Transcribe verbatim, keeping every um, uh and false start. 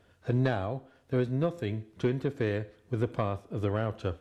and now there is nothing to interfere with the path of the router.